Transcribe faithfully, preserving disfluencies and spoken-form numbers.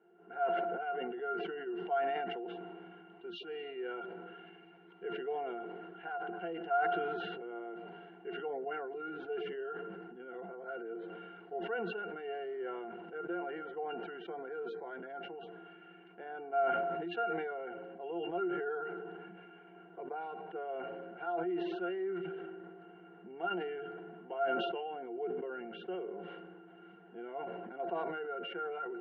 having to go through your financials to see uh, if you're going to have to pay taxes, uh, if you're going to win or lose this year, you know how that is. Well, a friend sent me a, uh, evidently he was going through some of his financials, and uh, he sent me a, a little note here about uh, how he saved money by installing a wood-burning stove, you know, and I thought maybe I'd share that with you.